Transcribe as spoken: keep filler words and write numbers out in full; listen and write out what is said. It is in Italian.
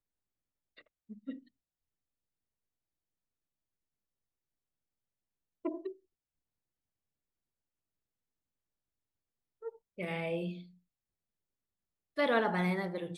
Ok, però la balena è veloce.